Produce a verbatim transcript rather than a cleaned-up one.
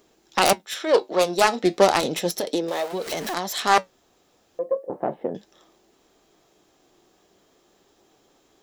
I am thrilled when young people are interested in my work and ask how the profession